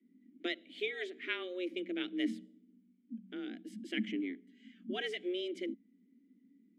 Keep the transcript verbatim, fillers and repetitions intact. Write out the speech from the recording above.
But here's how we think about this uh, section here. What does it mean to